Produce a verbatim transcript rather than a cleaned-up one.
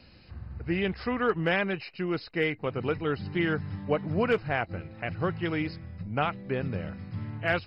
The intruder managed to escape, but the Littlers fear what would have happened had Hercules not been there. As